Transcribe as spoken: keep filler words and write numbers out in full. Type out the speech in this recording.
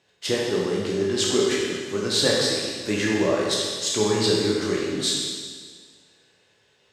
Check the link in the description for the sexy, visualized stories of your dreams.